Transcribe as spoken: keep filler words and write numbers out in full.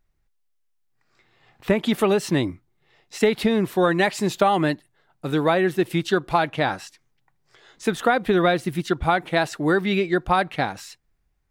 Thank you for listening. Stay tuned for our next installment of the Writers of the Future podcast. Subscribe to the Writers of the Future podcast wherever you get your podcasts.